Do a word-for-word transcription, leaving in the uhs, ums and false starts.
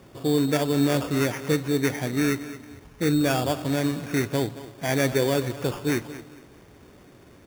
يقول بعض الناس يحتج بحديث إلا رقما في ثوب على جواز التصغير،